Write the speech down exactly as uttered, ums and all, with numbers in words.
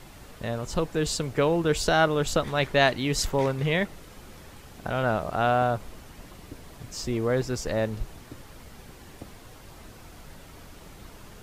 And let's hope there's some gold or saddle or something like that useful in here. I don't know. Uh, let's see, where does this end?